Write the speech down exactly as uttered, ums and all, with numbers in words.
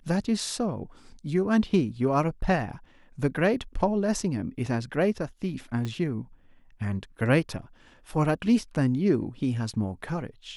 That is so. You and he, you are a pair. The great Paul Lessingham is as great a thief as you, and greater, for at least than you he has more courage.